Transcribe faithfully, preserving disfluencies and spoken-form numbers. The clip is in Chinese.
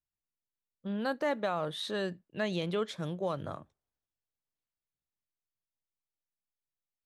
嗯，那代表是那研究成果呢？